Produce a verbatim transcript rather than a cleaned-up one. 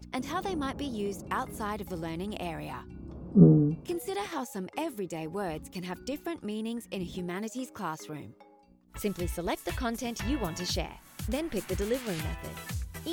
and how they might be used outside of the learning area. Mm. Consider how some everyday words can have different meanings in a humanities classroom. Simply select the content you want to share, then pick the delivery method.